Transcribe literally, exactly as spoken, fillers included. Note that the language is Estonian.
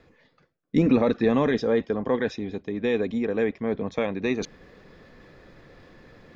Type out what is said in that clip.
Ingleharti ja Norrise väitel on progressiivsete ideede kiire levik möödunud sajandi teises